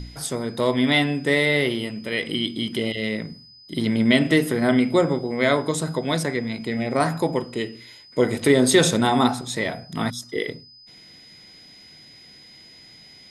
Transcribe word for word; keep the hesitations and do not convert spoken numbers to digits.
sobre todo mi mente y, entre, y, y que y mi mente frenar mi cuerpo, porque hago cosas como esa que me, que me rasco porque, porque estoy ansioso, nada más. O sea, no es que